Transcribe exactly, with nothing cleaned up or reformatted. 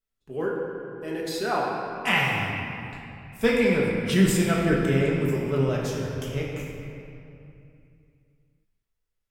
sport, and excel. And thinking of juicing up your game with a little extra kick?